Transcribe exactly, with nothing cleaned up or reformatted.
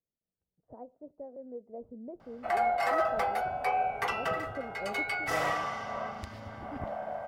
zeigt sich darin, mit welchen Mitteln